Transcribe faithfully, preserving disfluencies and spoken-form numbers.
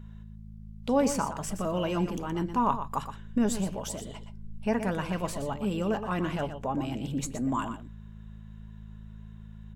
Toisaalta se voi olla jonkinlainen taakka myös hevoselle. Herkällä hevosella ei ole aina helppoa meidän ihmisten maailmassa.